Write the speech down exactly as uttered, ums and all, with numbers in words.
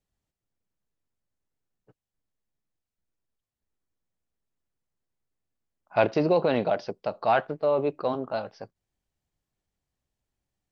हर चीज को क्यों नहीं काट सकता? काट तो अभी कौन काट सकता?